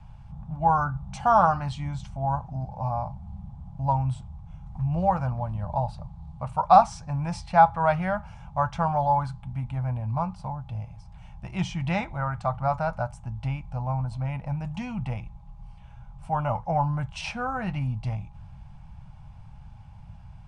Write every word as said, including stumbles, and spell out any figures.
word term is used for uh, loans more than one year also. But for us, in this chapter right here, our term will always be given in months or days. The issue date, we already talked about that. That's the date the loan is made, and the due date for note, or maturity date.